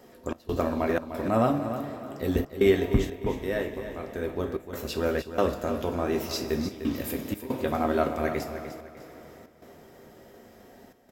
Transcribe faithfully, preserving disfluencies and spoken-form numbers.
con absoluta normalidad, no nada. El despliegue el equipo que hay por parte de Cuerpo y Fuerza de Seguridad del Estado está en torno a diecisiete mil efectivos que van a velar para que